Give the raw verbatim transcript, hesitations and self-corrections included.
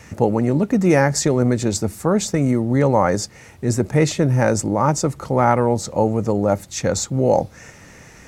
But when you look at the axial images, the first thing you realize is the patient has lots of collaterals over the left chest wall.